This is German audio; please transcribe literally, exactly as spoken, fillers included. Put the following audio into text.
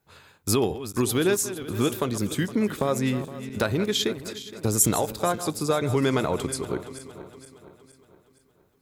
So, Bruce Willis wird von diesem Typen quasi dahin geschickt. Das ist ein Auftrag sozusagen, hol mir mein Auto zurück.